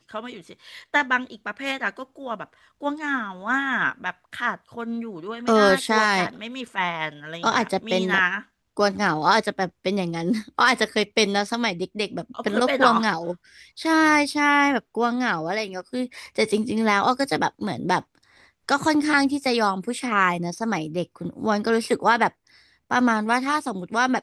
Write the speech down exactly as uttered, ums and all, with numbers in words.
เขามาอยู่สิแต่บางอีกประเภทอะก็กลัวแบบกลัวเหงาว่าแบบขาดคนอยู่ด้วยเออไม่ได้กใช่ลัวขาดไม่มีแฟนอะไรออ้อย่างเงี้ยอาจจะมีนะเป็นแบบกลัวเหงาอ้ออาจจะแบบเป็นอย่างนั้นอ้ออาจจะเคยเป็นนะสมัยเด็กๆแบบเอาเป็นโรเคยเป็นเหรอคกลัวเหงาใช่ใช่แบบกลัวเหงาอะไรอย่างเงี้ยคือแต่จริงๆแล้วอ้อก็จะแบบเหมือนแบบก็ค่อนข้างที่จะยอมผู้ชายนะสมัยเด็กคุณอ้วนก็รู้สึกว่าแบบประมาณว่าถ้าสมมติว่าแบบ